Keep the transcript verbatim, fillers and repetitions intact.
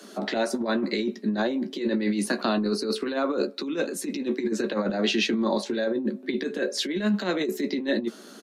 class one eight nine කියන මේ visa කාණ්ඩය ඔස්සේ ඕස්ට්‍රේලියාව තුල සිටින පිරිසට වඩා විශේෂයෙන්ම ඕස්ට්‍රේලියාවෙන් පිටත ශ්‍රී ලංකාවේ සිටින